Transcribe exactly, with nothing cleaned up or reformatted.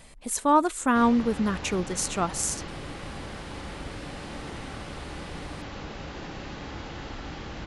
His father frowned with natural distrust.